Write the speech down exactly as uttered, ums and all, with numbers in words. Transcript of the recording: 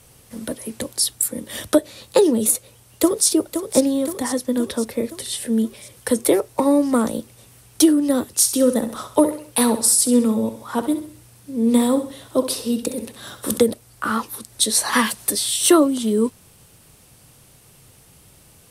but I don't sip for him. But anyways, don't steal don't any of the Hazbin Hotel characters from me, because they're all mine. Do not steal them, or else you know what will happen. No? Okay then. Well then I will just have to show you.